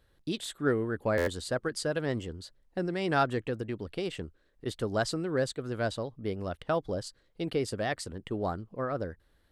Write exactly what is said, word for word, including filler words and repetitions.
Each screw requires a separate set of engines, and the main object of the duplication is to lessen the risk of the vessel being left helpless in case of accident to one or other.